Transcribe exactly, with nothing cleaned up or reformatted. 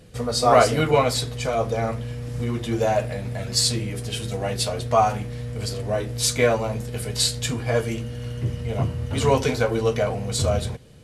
From a size Right, you would want to sit the child down. We would do that and, and see if this was the right size body, if it's the right scale length, if it's too heavy. You know, these are all things that we look at when we're sizing.